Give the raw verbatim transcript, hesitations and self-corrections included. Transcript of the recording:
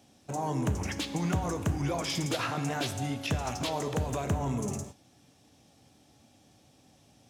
اونا رو پولاشون به هم نزدیک کرد، ما رو باورامون.